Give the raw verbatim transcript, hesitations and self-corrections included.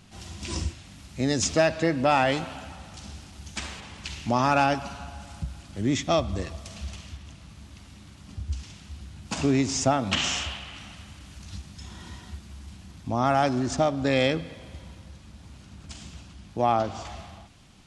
instructed by Maharaj Rishabdev to his sons. Maharaj Rishabdev was